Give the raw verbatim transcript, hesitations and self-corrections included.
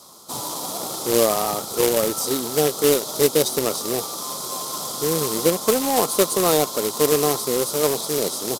うわー、今日はいついなく停滞してますね。うん、でもこれも一つのやっぱりコロナの良さかもしれないですね。